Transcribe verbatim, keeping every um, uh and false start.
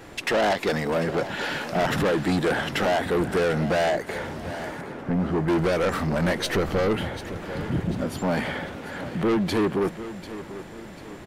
track anyway, but after I beat a track out there and back, things will be better for my next trip out. That's my bird table.